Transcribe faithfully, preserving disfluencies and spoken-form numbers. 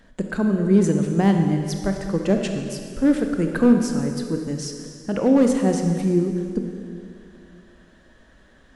The common reason of man in its practical judgments perfectly coincides with this, and always has in view the